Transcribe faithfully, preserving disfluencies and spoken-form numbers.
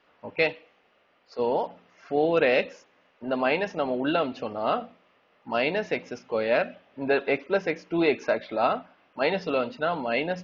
okay so four X இந்த minus நம்ம உள்ள அமிச்சோம்னா மைனஸ் எக்ஸ் ஸ்கொயர் இந்த X plus X two X ஆக்சுவலா மைனஸ் உள்ள வந்துச்சுன்னா மைனஸ்